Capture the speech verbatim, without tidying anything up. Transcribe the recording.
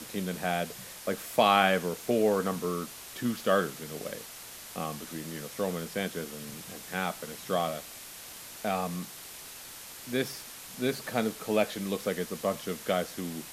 a team that had like five or four number two starters in a way, um, between, you know, Stroman and Sanchez and, and Happ and Estrada. Um, this this kind of collection looks like it's a bunch of guys who